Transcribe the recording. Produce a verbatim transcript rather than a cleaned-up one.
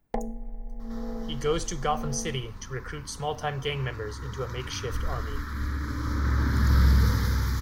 He goes to Gotham City to recruit small-time gang members into a makeshift army.